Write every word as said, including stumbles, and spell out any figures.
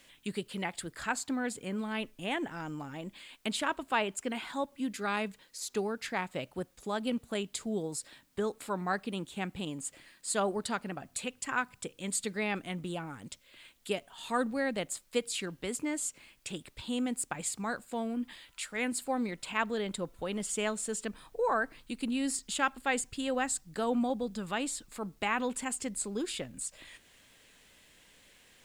You could connect with customers inline and online. And Shopify, it's going to help you drive store traffic with plug-and-play tools built for marketing campaigns. So we're talking about TikTok to Instagram and beyond. Get hardware that fits your business, take payments by smartphone, transform your tablet into a point-of-sale system, or you can use Shopify's P O S Go mobile device for battle-tested solutions.